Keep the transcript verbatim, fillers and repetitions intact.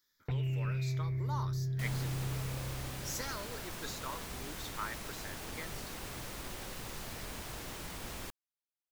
For a stop loss. Exit. Sell if the stock moves five percent against you.